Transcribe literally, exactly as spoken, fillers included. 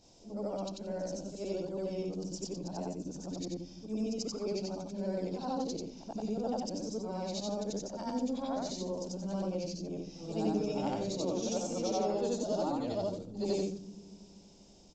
we're not entrepreneurs necessarily, no way to speak Italian in this country. You need to create an entrepreneurial mentality. And people like Missus Ryan Shoulders and Andrew Harsh roles as nominated you.